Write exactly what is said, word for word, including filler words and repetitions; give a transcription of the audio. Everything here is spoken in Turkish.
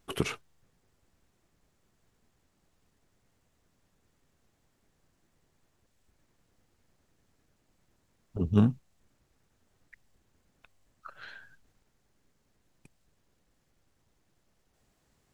yoktur. Hı hı.